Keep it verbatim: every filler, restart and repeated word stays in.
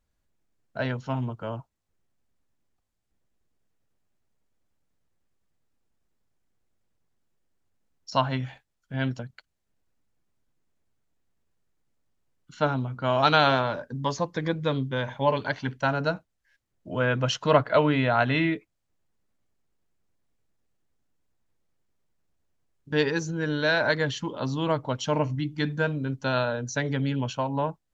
ايوه فاهمك اه. صحيح فهمتك. فاهمك اه. انا اتبسطت جدا بحوار الاكل بتاعنا ده، وبشكرك قوي عليه. باذن الله اجي أشو- ازورك واتشرف بيك جدا، انت انسان جميل ما شاء الله.